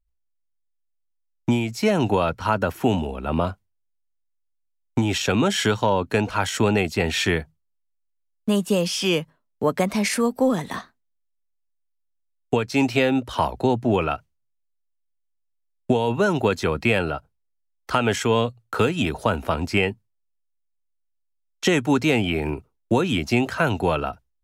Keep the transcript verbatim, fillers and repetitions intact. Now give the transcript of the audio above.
你见过他的父母了吗？你什么时候跟他说那件事？那件事我跟他说过了。我今天跑过步了。我问过酒店了，他们说可以换房间。这部电影我已经看过了。